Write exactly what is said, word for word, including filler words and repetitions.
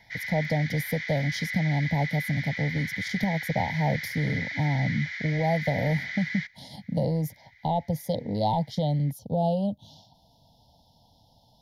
It's called Don't Just Sit There, and she's coming on the podcast in a couple of weeks, but she talks about how to um, weather those opposite reactions, right?